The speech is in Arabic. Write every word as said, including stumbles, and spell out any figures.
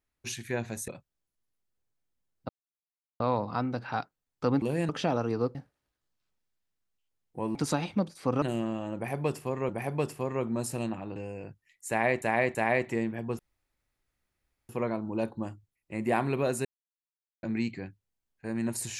تخش فيها فساد. اه عندك حق. طب انت ما والله أنا بتتفرجش على رياضات؟ والله انت صحيح ما بتتفرج؟ أنا أنا بحب أتفرج بحب أتفرج مثلا على ساعات ساعات ساعات يعني بحب أتفرج على الملاكمة. يعني دي عاملة بقى زي أمريكا، فاهم؟ نفس